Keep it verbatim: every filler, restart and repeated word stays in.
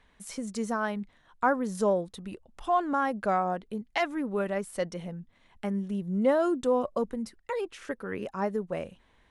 his design, I resolved to be upon my guard in every word I said to him, and leave no door open to any trickery either way.